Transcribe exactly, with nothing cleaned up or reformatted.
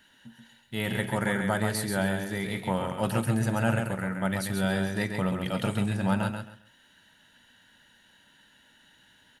eh, recorrer varias ciudades de Ecuador, otro fin de semana recorrer varias ciudades de Colombia, otro fin de semana